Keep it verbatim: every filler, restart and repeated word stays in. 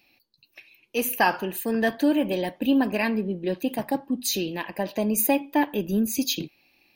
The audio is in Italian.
È stato il fondatore della prima grande biblioteca cappuccina a Caltanissetta ed in Sicilia.